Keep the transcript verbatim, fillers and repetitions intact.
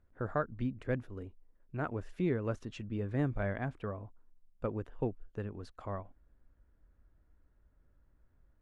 Her heart beat dreadfully, not with fear lest it should be a vampire after all, but with hope that it was Carl.